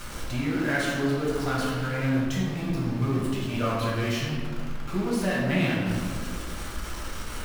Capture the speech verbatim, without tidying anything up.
Dear asked Elizabeth, clasping her hand, too painfully moved to heed observation. Who was that man?